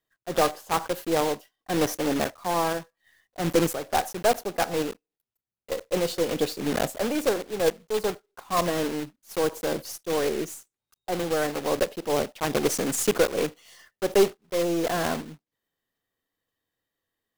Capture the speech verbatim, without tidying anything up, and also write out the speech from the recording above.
a dark soccer field and listening in their car and things like that. So that's what got me initially interested in this. And these are, you know, those are common sorts of stories anywhere in the world that people are trying to listen secretly. But they, they, um,